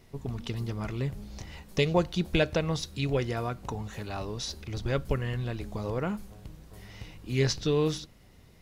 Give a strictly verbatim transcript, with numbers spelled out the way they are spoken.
como quieren llamarle. Tengo aquí plátanos y guayaba congelados. Los voy a poner en la licuadora. Y estos